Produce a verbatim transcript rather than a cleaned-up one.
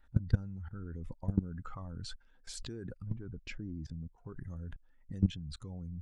A dun herd of armored cars stood under the trees in the courtyard, engines going.